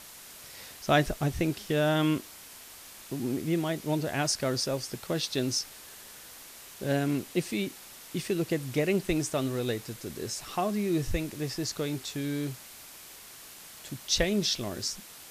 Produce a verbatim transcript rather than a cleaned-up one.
So I, th I think um, we might want to ask ourselves the questions. Um, if we, if you look at getting things done related to this, how do you think this is going to to change, Lars?